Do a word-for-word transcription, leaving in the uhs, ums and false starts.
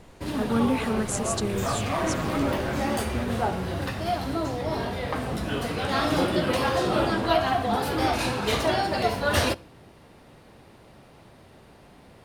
I wonder how my sister is dressed.